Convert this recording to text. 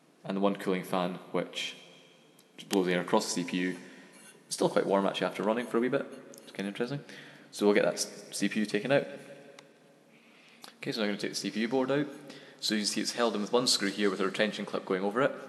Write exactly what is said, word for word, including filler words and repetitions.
and the one cooling fan which blows air across the C P U. It's still quite warm actually after running for a wee bit. It's kind of interesting. So we'll get that C P U taken out. Okay, so I'm going to take the C P U board out. So you can see it's held in with one screw here with a retention clip going over it.